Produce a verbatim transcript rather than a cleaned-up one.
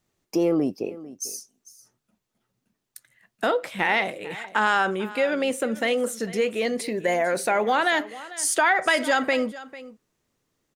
delegates. Okay, um, you've given me some things to dig into there. So I want to start by jumping